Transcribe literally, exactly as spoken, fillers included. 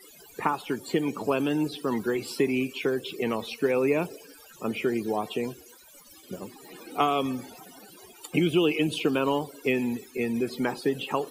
Pastor Tim Clemens from Grace City Church in Australia. I'm sure he's watching. No. Um, he was really instrumental in, in this message, helped